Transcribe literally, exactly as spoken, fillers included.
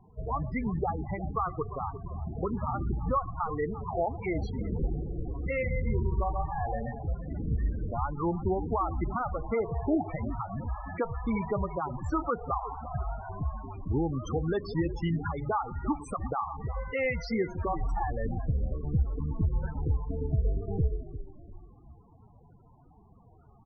ความยิ่งใหญ่แห่งปรากฏการณ์ค้นหาสุดยอดทาเลนต์ของเอเชียเอเชียก็แพ้แล้วนะการรวมตัวกว่าสิบห้าประเทศผู้แข่งขันกับสี่กรรมการซุปเปอร์สตาร์ร่วมชมและเชียร์ทีมไทยได้ทุกสัปดาห์เอเชียก็แพ้แล้ว